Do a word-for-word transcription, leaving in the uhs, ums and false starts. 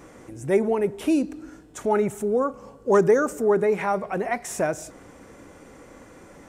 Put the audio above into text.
They want to keep twenty-four, or therefore they have an excess